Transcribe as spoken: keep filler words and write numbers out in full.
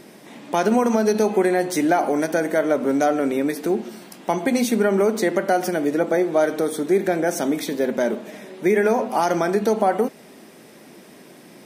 పదమూడు మందితో కూడిన జిల్లా ఉన్నతాధికారుల బృందాలను నియమిస్తూ పంపిణీ శిబిరంలో చేపట్టాల్సిన విధులపై వారితో సుదీర్ఘంగా సమీక్ష జరిపారు. వీరిలో ఆరు మందితో పాటు